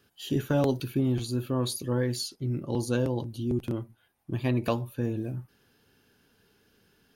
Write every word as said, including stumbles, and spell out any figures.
He failed to finish the first race in Losail due to mechanical failure.